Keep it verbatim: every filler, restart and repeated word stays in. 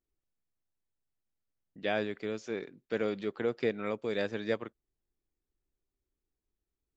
Ya, yo quiero ser, pero yo creo que no lo podría hacer ya porque